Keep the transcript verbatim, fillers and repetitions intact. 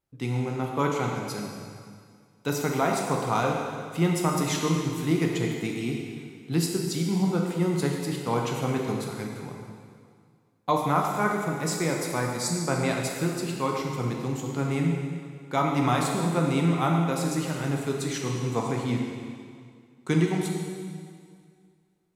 Bedingungen nach Deutschland entsenden. Das Vergleichsportal vierundzwanzig Stunden Pflegecheck punkt de listet siebenhundertvierundsechzig deutsche Vermittlungsagenturen. Auf Nachfrage von S W R zwei Wissen bei mehr als vierzig deutschen Vermittlungsunternehmen gaben die meisten Unternehmen an, dass sie sich an eine vierzig Stunden Woche hielten. Kündigungs-